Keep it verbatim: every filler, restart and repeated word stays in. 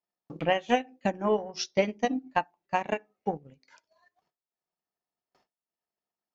sorpresa que no ostenten cap càrrec públic.